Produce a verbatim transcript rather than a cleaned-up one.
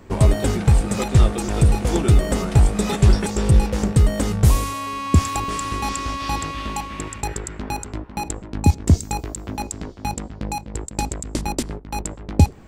Ale to się wychodzi na to, że to jest od góry normalnie.